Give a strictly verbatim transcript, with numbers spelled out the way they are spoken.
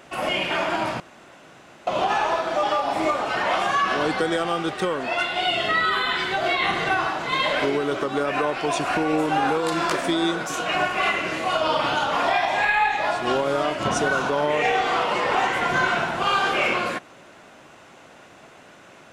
Och italienarna tungt. Joel etablerar bra position, lugnt och fint. Svoja passerar gard.